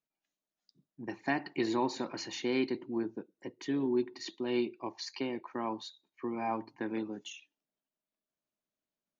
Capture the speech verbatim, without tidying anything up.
The fete is also associated with a two-week display of scarecrows throughout the village.